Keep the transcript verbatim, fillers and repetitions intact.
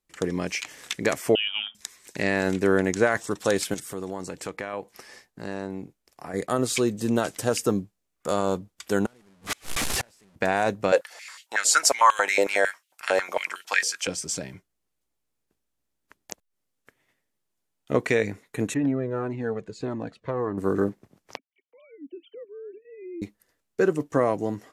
pretty much. I got four, and they're an exact replacement for the ones I took out. And I honestly did not test them. Uh, they're not even testing bad, but you know, since I'm already in here, I am going to replace it just the same. Okay, continuing on here with the Samlex power inverter. A bit of a problem.